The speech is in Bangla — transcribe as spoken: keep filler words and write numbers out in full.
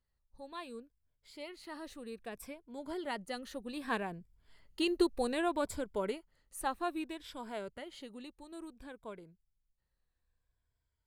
হুমায়ুন শের শাহ সুরির কাছে মুঘল রাজ্যাংশগুলি হারান, কিন্তু পনেরো বছর পরে সাফাভিদের সহায়তায় সেগুলি পুনরুদ্ধার করেন।